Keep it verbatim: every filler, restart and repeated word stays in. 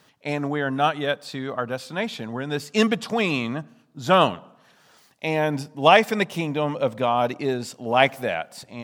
and we are not yet to our destination. We're in this in-between zone. And life in the kingdom of God is like that.